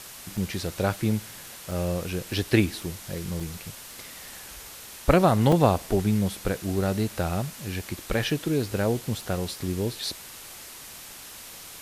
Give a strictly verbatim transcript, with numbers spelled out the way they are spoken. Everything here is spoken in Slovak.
či sa trafím, že, že tri sú hej, novinky. Prvá nová povinnosť pre úrad je tá, že keď prešetruje zdravotnú starostlivosť